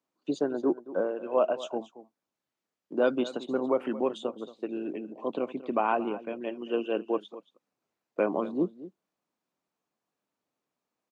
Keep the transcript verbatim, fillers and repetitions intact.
في صنادوق آآ اللي هو أسهم، ده بيستثمروا بقى في البورصة، بس ال المخاطرة فيه بتبقى عالية فاهم، لإنه زيه زي البورصة، فاهم قصدي؟